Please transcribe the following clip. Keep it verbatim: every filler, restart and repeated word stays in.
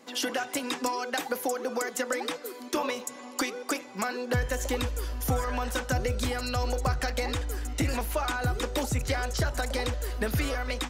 Should I think about that before the words you bring to me? Quick, quick, man, dirty skin. Four months after the game, now I'm back again. Think my fall off, the pussy can't chat again. Them fear me,